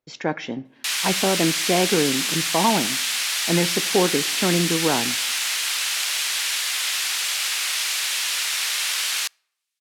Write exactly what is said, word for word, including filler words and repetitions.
destruction, I saw them staggering and falling, and their supporters turning to run.